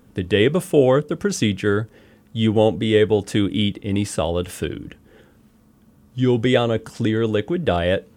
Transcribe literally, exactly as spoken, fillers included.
the day before the procedure, you won't be able to eat any solid food. You'll be on a clear liquid diet,